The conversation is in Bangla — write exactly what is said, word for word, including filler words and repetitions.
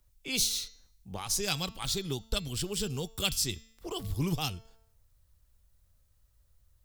ইস, বাসে আমার পাশের লোকটা বসে বসে নখ কাটছে, পুরো ভুলভাল।